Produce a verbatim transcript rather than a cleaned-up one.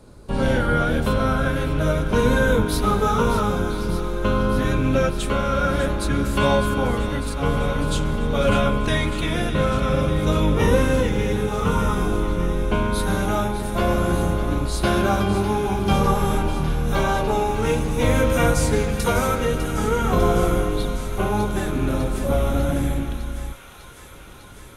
Where I find a glimpse of us, and I try to fall for her touch, but I'm thinking of the way you are. Said I'm fine, said I move on. I'm only here passing time in her arms, hoping I'll find